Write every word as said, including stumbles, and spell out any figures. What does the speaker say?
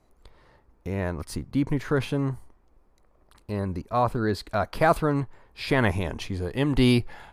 And let's see, Deep Nutrition. And the author is uh, Catherine Shanahan. She's an M D